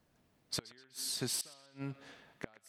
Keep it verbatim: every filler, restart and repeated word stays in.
So here's his son. God